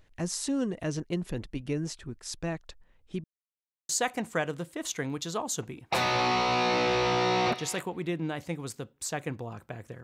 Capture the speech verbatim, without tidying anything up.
As soon as an infant begins to expect, he the second fret of the fifth string, which is also B. Just like what we did in, I think it was the second block back there.